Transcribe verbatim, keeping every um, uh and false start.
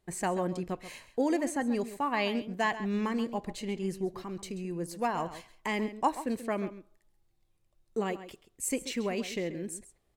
Salon Depop, all of a sudden you'll find that money opportunities will come to you as well. And often from like situations